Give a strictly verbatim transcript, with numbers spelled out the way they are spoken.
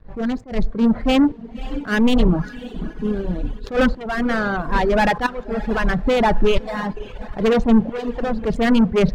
se restringen a mínimos. Solo se van a, a llevar a cabo, solo se van a hacer aquellas, aquellos encuentros que sean imprescindibles.